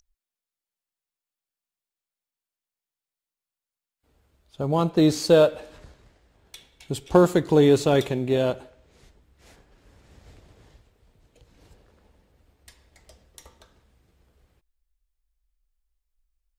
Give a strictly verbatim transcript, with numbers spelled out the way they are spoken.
So I want these set as perfectly as I can get.